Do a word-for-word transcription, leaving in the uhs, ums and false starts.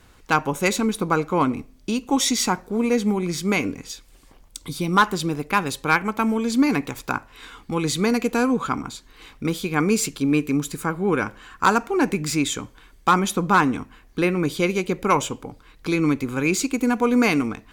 Τα αποθέσαμε στο μπαλκόνι. είκοσι σακούλες μολυσμένες, γεμάτες με δεκάδες πράγματα, μολυσμένα κι αυτά. Μολυσμένα και τα ρούχα μας. Με έχει γαμίσει η μύτη μου στη φαγούρα, αλλά πού να την ξύσω. Πάμε στο μπάνιο, πλένουμε χέρια και πρόσωπο, κλείνουμε τη βρύση και την απολυμμένουμε.